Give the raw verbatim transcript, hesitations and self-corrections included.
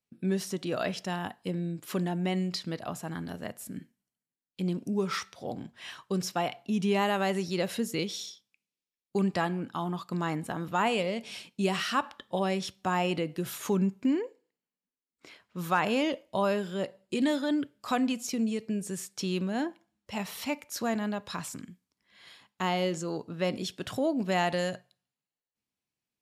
müsstet ihr euch da im Fundament mit auseinandersetzen, in dem Ursprung. Und zwar idealerweise jeder für sich und dann auch noch gemeinsam, weil ihr habt euch beide gefunden, weil eure inneren konditionierten Systeme perfekt zueinander passen. Also, wenn ich betrogen werde,